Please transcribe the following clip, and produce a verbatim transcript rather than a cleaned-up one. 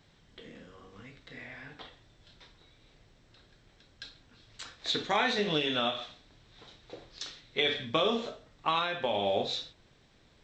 Down like that. Surprisingly enough, if both eyeballs